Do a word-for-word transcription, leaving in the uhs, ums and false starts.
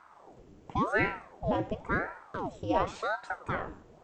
Pizza, Replica, and Hiyashi Chuka.